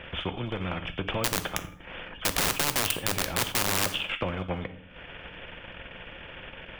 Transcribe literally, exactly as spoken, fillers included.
so unbemerkt betäuben kann. Repertoire des N D R-Formats Steuerung